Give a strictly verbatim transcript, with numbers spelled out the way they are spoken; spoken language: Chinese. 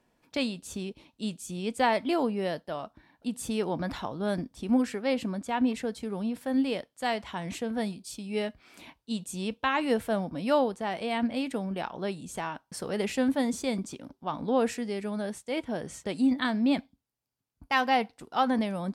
这一期，以及在六月的一期我们讨论题目是为什么加密社区容易分裂，再谈身份与契约，以及八月份我们又在 A M A 中聊了一下所谓的身份陷阱，网络世界中的 status 的阴暗面。大概主要的内容